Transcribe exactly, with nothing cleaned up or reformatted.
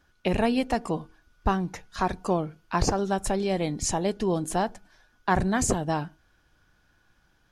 Erraietako punk hardcore asaldatzailearen zaletuontzat arnasa da.